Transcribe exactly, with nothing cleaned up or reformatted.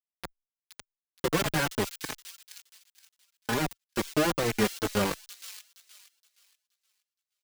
What happens before they get developed?